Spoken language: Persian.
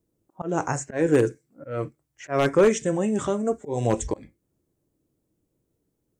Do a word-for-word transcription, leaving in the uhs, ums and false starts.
حالا از طریق شبکه‌های اجتماعی میخوایم اینو پروموت کنیم.